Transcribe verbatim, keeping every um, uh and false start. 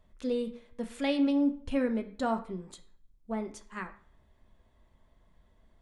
The flaming pyramid darkened, went out.